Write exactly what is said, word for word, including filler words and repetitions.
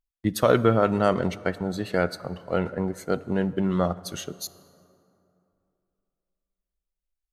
Die Zollbehörden haben entsprechende Sicherheitskontrollen eingeführt, um den Binnenmarkt zu schützen.